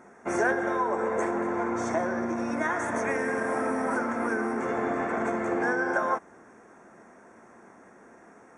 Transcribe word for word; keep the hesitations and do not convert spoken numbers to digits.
The Lord shall lead us through the